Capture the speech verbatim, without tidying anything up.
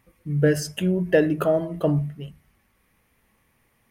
Basque Telecom Company.